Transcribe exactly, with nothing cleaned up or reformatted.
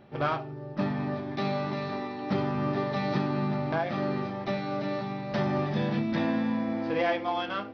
Now, okay. To the A minor.